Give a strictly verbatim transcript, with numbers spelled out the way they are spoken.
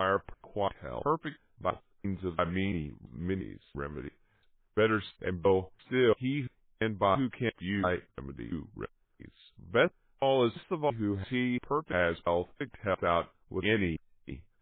are quite perfect by means of I mean minis remedy. Better and both still he and by who can't use remedy remedies. Best of all is the who he perfect as health health out with any